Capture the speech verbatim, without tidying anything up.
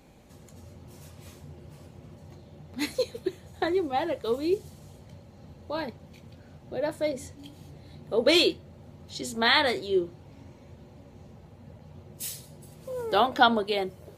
How you mad at Gobi? Why? Why that face? Gobi! She's mad at you. Don't come again.